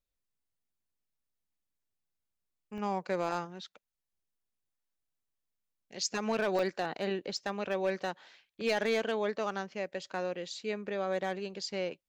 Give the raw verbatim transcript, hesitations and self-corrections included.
No, que va. Es- está muy revuelta. Él está muy revuelta. Y a río revuelto, ganancia de pescadores. Siempre va a haber alguien que se,